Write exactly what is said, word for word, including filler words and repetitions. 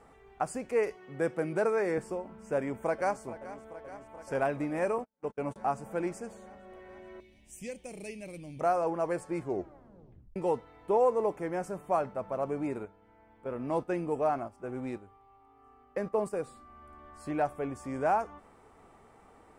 Así que depender de eso sería un fracaso. ¿Será el dinero lo que nos hace felices? Cierta reina renombrada una vez dijo: tengo todo lo que me hace falta para vivir, pero no tengo ganas de vivir. Entonces, si la felicidad